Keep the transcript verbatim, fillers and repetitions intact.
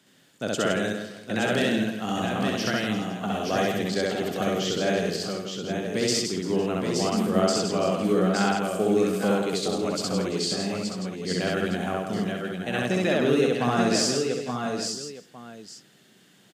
That's right. And, and I've been um, I've been trained uh, life and executive coach, so that is so that basically rule number one for us as well. You are not fully focused on what somebody is saying. You're never going to help them. You're never going to. And I think that really applies. Really applies.